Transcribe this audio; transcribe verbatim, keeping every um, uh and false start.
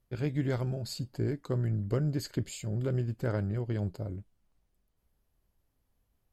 est régulièrement citée comme une bonne description de la Méditerranée orientale.